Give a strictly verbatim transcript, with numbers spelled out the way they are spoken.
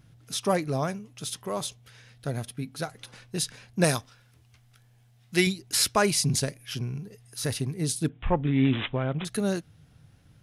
a straight line just across. Don't have to be exact. This now, the spacing section setting is the probably easiest way. I'm just going to